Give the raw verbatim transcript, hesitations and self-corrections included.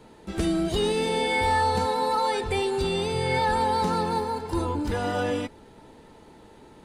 Tình yêu, ôi tình yêu, cuộc đời